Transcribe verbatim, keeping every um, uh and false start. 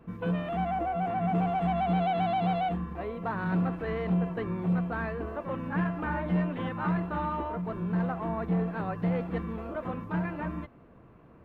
ไอ้บ้านมาเซนมาติ่งมาใส่ระบบนักมายังเรียบอ้อยโตระบบนั่นละออยังอ้อยเด็กจิตระบบมา